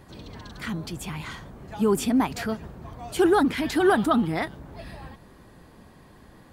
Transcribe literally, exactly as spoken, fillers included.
他们这家呀，有钱买车，却乱开车、乱撞人。